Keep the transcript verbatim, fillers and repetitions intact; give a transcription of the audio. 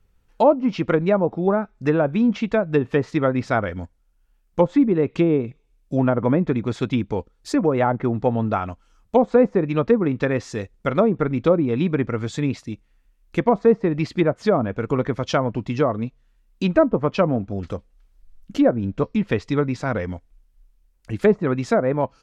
Oggi ci prendiamo cura della vincita del Festival di Sanremo. Possibile che un argomento di questo tipo, se vuoi anche un po' mondano, possa essere di notevole interesse per noi imprenditori e liberi professionisti, che possa essere di ispirazione per quello che facciamo tutti i giorni? Intanto facciamo un punto. Chi ha vinto il Festival di Sanremo? Il Festival di Sanremo